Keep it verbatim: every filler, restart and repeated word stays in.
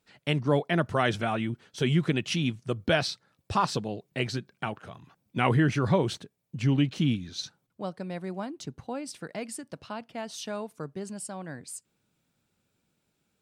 and grow enterprise value so you can achieve the best possible exit outcome. Now here's your host, Julie Keys. Welcome everyone to Poised for Exit, the podcast show for business owners.